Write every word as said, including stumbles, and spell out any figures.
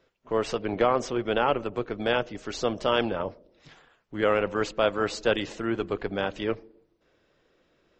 Of course, I've been gone, so we've been out of the book of Matthew for some time now. We are in a verse-by-verse study through the book of Matthew.